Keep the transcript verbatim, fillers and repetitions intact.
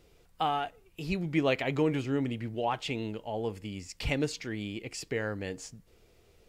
Uh, he would be like, I go into his room and he'd be watching all of these chemistry experiments